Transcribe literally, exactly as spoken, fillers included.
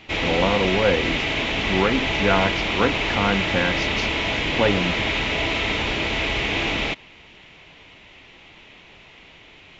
in a lot of ways. Great jocks, great contests, playing